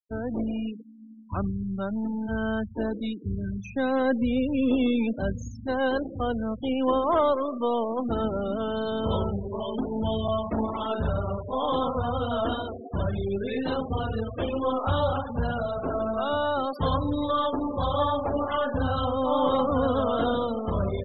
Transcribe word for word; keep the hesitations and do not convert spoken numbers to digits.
أسألي عم الناس بإنشادي أزكى الخلق وأرضاها. صلى الله على طه خير الخلق وأعلاها. صلى الله على